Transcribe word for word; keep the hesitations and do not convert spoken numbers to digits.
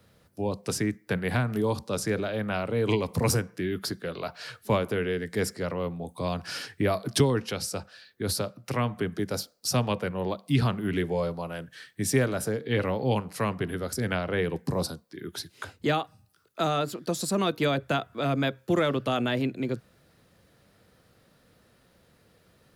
vuotta sitten, niin hän johtaa siellä enää reilulla prosenttiyksiköllä Fighter-daten keskiarvojen mukaan. Ja Georgiassa, jossa Trumpin pitäisi samaten olla ihan ylivoimainen, niin siellä se ero on Trumpin hyväksi enää reilu prosenttiyksikkö. Ja äh, tuossa sanoit jo, että äh, me pureudutaan näihin niin kuin